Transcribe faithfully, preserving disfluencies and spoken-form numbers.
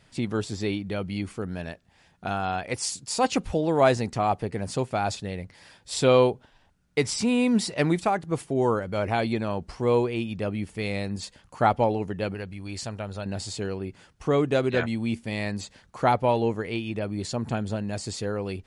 versus A E W for a minute. Uh, it's such a polarizing topic, and it's so fascinating. So it seems, and we've talked before about how, you know, pro A E W fans crap all over W W E, sometimes unnecessarily. Pro W W E yeah. fans crap all over A E W, sometimes unnecessarily.